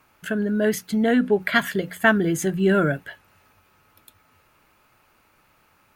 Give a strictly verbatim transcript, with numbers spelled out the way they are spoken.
From the most noble Catholic families of Europe.